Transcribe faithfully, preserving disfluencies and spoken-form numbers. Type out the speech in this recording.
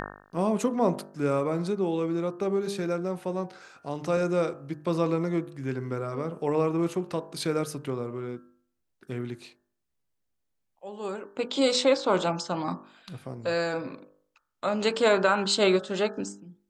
Aa, çok mantıklı ya. Bence de olabilir. Hatta böyle şeylerden falan Antalya'da bit pazarlarına gö- gidelim beraber. Oralarda böyle çok tatlı şeyler satıyorlar böyle evlilik. Olur. Peki şey soracağım sana. Efendim. Ee, önceki evden bir şey götürecek misin?